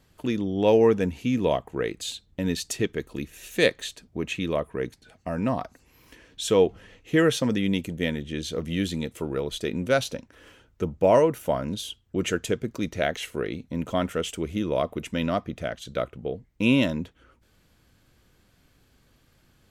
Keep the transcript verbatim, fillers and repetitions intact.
lower than H E L O C rates and is typically fixed, which H E L O C rates are not. So here are some of the unique advantages of using it for real estate investing. The borrowed funds, which are typically tax-free, in contrast to a H E L O C, which may not be tax-deductible, and